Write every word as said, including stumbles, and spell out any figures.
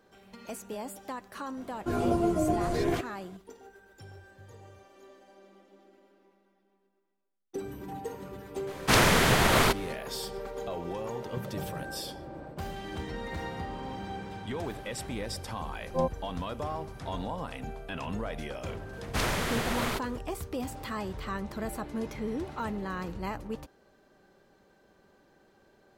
เอส บี เอส ดอท คอม ดอท เอ ยู สแลช ไทยYes, a world of difference. You're with เอส บี เอส Thai on mobile, online and on radio. คุณกำลังฟัง เอส บี เอส ไทยทางโทรศัพท์มือถือออนไลน์และวิทยุ